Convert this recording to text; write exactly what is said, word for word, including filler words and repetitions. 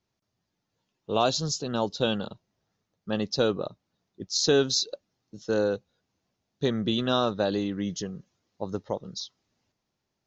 Licensed in Altoona, Manitoba, it serves the Pembina Valley region of the province.